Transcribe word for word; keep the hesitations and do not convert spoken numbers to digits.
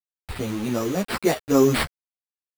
You know, let's get those